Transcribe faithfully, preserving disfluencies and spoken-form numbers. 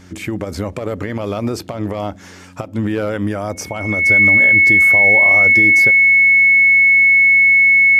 YouTube, als ich noch bei der Bremer Landesbank war, hatten wir im Jahr zweihundert Sendungen, M T V, A R D, Z